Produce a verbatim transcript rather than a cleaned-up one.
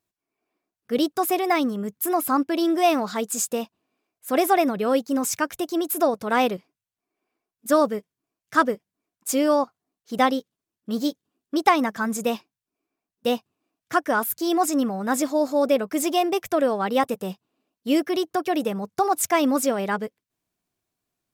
グリッドセル内にむっつのサンプリング円を配置して、それぞれの領域の視覚的密度を捉える。上部、下部、中央、左、右、みたいな感じで。で、各アスキー文字にも同じ方法でろく次元ベクトルを割り当てて、ユークリッド距離で最も近い文字を選ぶ。